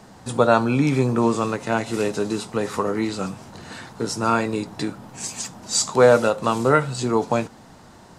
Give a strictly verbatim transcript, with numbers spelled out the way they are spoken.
But I'm leaving those on the calculator display for a reason, because now I need to square that number, zero point